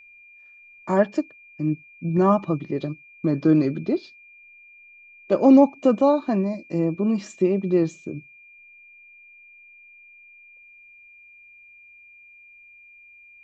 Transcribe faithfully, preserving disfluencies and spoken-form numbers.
Artık hani ne yapabilirim ve dönebilir. Ve o noktada hani e, bunu isteyebilirsin.